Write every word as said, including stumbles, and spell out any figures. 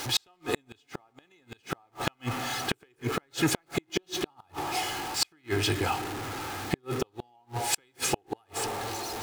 some in this tribe, many in this tribe, coming to faith in Christ. In fact, he just died three years ago. He lived a long, faithful life.